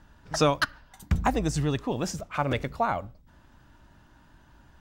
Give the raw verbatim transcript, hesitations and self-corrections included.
So I think this is really cool. This is how to make a cloud.